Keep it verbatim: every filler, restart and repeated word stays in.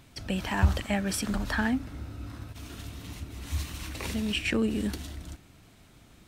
spit out every single time. Let me show you.